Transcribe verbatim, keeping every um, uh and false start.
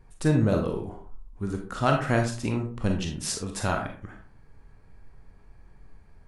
and mellow with the contrasting pungence of time.